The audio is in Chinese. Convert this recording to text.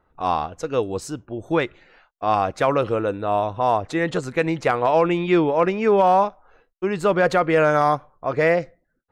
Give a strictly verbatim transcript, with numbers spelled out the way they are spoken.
啊，这个我是不会啊教任何人的哦，哈、哦，今天就只跟你讲哦 ，all in you，all in you 哦，出去之后不要教别人哦 ，OK。